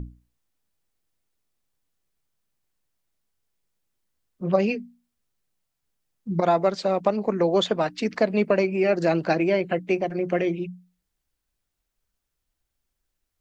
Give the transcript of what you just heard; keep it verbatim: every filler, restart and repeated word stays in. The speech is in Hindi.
वही, बराबर से अपन को लोगों से बातचीत करनी पड़ेगी यार, जानकारियां इकट्ठी करनी पड़ेगी।